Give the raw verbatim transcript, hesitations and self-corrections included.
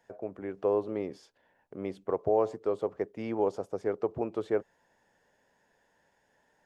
cumplir todos mis, mis propósitos, objetivos, hasta cierto punto, cierto